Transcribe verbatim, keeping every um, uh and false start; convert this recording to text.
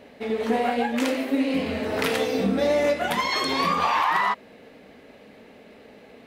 You make me feel, you make me